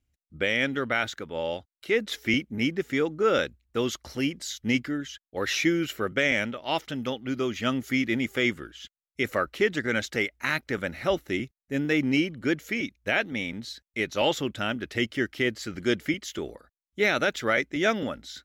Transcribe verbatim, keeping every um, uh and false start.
Band or basketball, kids' feet need to feel good. Those cleats, sneakers, or shoes for band often don't do those young feet any favors. If our kids are going to stay active and healthy, then they need good feet. That means it's also time to take your kids to the Good Feet store. Yeah, that's right, the young ones.